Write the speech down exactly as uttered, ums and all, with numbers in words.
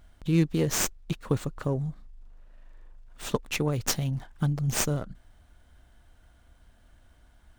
dubious, equivocal, fluctuating and uncertain.